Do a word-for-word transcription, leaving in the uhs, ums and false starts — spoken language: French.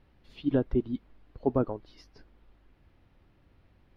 Philatélie propagandiste.